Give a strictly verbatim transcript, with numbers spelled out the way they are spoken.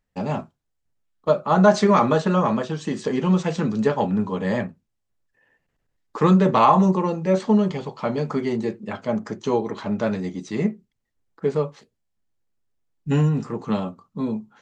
잖아. 그러니까 아, 나 지금 안 마시려면 안 마실 수 있어. 이러면 사실 문제가 없는 거래. 그런데 마음은 그런데 손은 계속 가면 그게 이제 약간 그쪽으로 간다는 얘기지. 그래서 음, 그렇구나. 음.